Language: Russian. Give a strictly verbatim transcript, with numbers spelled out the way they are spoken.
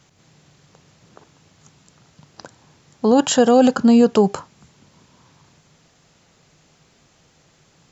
лучший ролик на ютуб